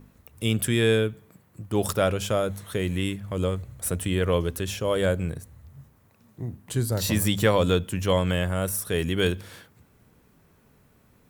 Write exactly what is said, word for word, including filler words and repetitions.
این توی دخترها شاید خیلی، حالا مثلا توی رابطه شاید چیزی که حالا تو جامعه هست خیلی به